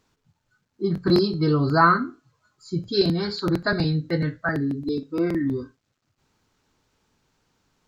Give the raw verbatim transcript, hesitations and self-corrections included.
Il Prix de Lausanne si tiene solitamente nel Palais de Beaulieu.